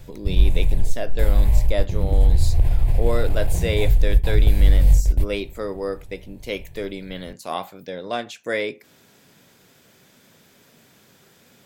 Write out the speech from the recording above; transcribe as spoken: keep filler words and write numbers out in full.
they can set their own schedules, or let's say if they're thirty minutes late for work, they can take thirty minutes off of their lunch break.